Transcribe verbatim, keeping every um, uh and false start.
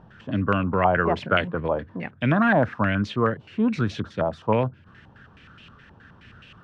and burn brighter, Definitely. respectively. Yeah. And then I have friends who are hugely successful